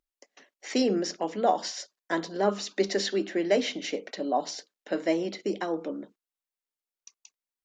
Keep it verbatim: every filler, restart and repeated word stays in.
Themes of loss and love's bittersweet relationship to loss pervade the album.